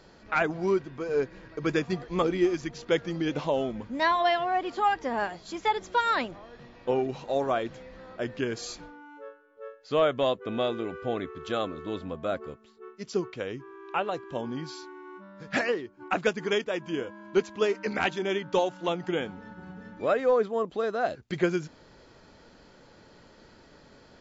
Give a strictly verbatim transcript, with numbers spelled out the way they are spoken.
I would, but, uh, but I think Maria is expecting me at home. No, I already talked to her. She said it's fine. Oh, all right, I guess. Sorry about the My Little Pony pajamas. Those are my backups. It's okay. I like ponies. Hey, I've got a great idea. Let's play Imaginary Dolph Lundgren. Why do you always want to play that? Because it's...